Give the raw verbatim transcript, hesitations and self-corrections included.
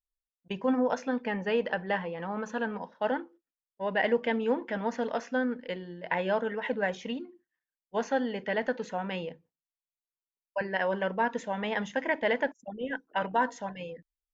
بيكون هو أصلًا كان زايد قبلها، يعني هو مثلًا مؤخرًا هو بقى له كام يوم كان وصل أصلًا العيار الواحد وعشرين وصل لتلاتة تسعمية والّا والّا أربعة تسعمية أنا مش فاكرة تلاتة تسعمية أربعة تسعمية.